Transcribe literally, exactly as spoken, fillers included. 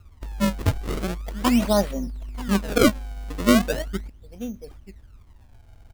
Mɣaden.